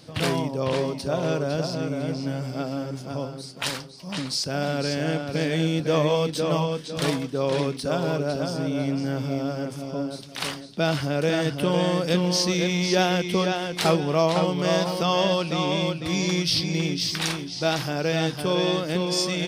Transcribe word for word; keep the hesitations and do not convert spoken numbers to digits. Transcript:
پیداتر از این حرف هاست آن سر پیدات پیداتر از این حرف هاست بهر تو انسیت الحورا مثالی بیش نیست بهر تو انسیت